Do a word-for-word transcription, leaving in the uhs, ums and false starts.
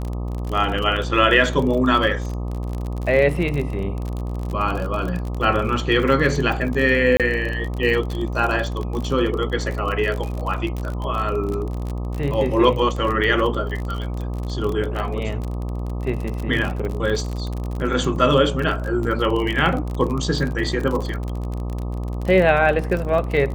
Vale, vale, se lo harías como una vez. Eh, sí, sí, sí. Vale, vale. Claro, no, es que yo creo que si la gente que utilizara esto mucho, yo creo que se acabaría como adicta, ¿no? Al... Sí, o, sí, o loco, sí. Se volvería loca directamente, si lo utilizara mucho. Sí, sí, sí. Mira, pues el resultado es, mira, el de rebobinar con un sesenta y siete por ciento. Sí, legal, es que supongo que